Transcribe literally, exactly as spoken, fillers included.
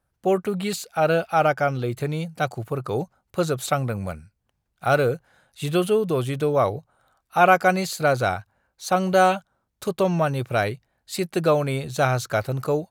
"Portuguese आरो Arakan लैथोनि दाखुफोरखौ फोजोबस्रांदोंमोन, आरो जिद'जौ द'जिद' आव आराकानीज राजा सांडा थुधम्मानिफ्राय चिटगांवनि जाहाज गाथोनखौ